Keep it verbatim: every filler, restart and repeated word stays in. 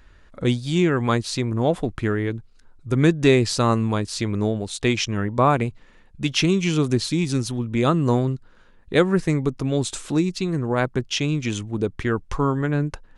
A year might seem an awful period, the midday sun might seem an almost stationary body, the changes of the seasons would be unknown, everything but the most fleeting and rapid changes would appear permanent,